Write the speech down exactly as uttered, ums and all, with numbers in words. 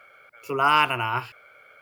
สุราษฎร์อะนะ